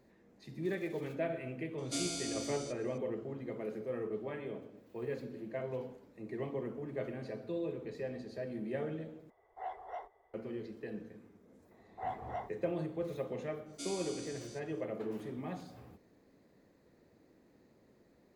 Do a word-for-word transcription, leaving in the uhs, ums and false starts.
Si tuviera que comentar en qué consiste la oferta del Banco República para el sector agropecuario, podría simplificarlo en que el Banco República financia todo lo que sea necesario y viable al existente. Estamos dispuestos a apoyar todo lo que sea necesario para producir más